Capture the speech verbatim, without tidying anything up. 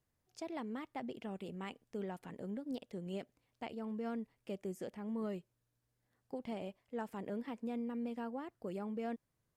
Chất làm mát đã bị rò rỉ mạnh từ lò phản ứng nước nhẹ thử nghiệm tại Yongbyon kể từ giữa tháng mười. Cụ thể, lò phản ứng hạt nhân năm mê ga oát của Yongbyon